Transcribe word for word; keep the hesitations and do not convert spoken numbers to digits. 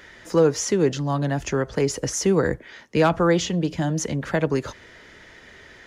flow of sewage long enough to replace a sewer, the operation becomes incredibly costly.